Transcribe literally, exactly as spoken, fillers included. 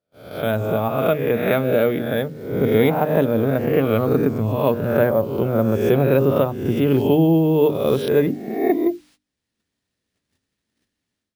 آآ صراحةً كانت جامدة أوي فاهم، وكمان حتى البالونة فاكر البالونة كنت بتنفخها وتقوم طايرة تقوم لمّا تسيبها كده تطلع تطير لفوق